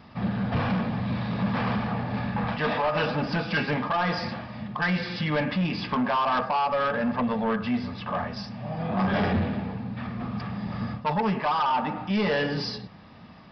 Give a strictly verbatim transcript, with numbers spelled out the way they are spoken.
Dear brothers and sisters in Christ, grace to you and peace from God our Father and from the Lord Jesus Christ. Amen. The Holy God is